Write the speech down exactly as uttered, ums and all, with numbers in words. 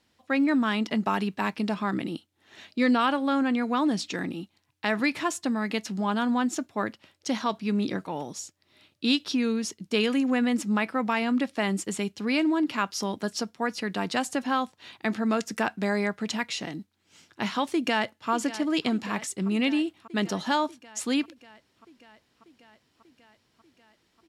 Bring your mind and body back into harmony. You're not alone on your wellness journey. Every customer gets one-on-one support to help you meet your goals. E Q's Daily Women's Microbiome Defense is a three in one capsule that supports your digestive health and promotes gut barrier protection. A healthy gut positively impacts immunity, mental health, sleep,